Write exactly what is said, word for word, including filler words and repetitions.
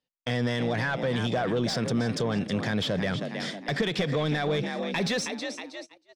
And then what happened, he got really sentimental and, and kind of shut down. I could have kept going that way. I just, I just, I just, I just